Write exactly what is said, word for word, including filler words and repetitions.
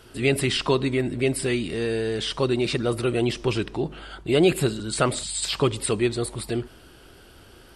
Więcej szkody, więcej szkody niesie dla zdrowia niż pożytku. Ja nie chcę sam szkodzić sobie, w związku z tym